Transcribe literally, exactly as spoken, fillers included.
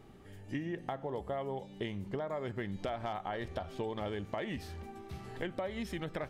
y ha colocado en clara desventaja a esta zona del país. El país y nuestras